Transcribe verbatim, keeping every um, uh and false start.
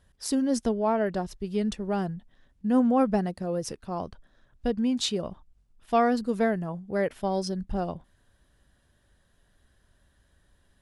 Soon as the water doth begin to run, no more Benico is it called, but Mincio, far as Governo, where it falls in Po.